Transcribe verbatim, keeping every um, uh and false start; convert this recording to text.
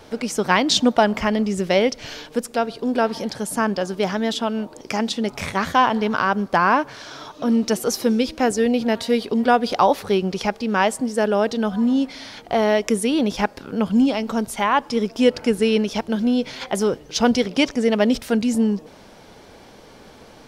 wirklich so reinschnuppern kann in diese Welt, wird es, glaube ich, unglaublich interessant. Also wir haben ja schon ganz schöne Kracher an dem Abend da und das ist für mich persönlich natürlich unglaublich aufregend. Ich habe die meisten dieser Leute noch nie äh, gesehen. Ich habe noch nie ein Konzert dirigiert gesehen. Ich habe noch nie, also schon dirigiert gesehen, aber nicht von diesen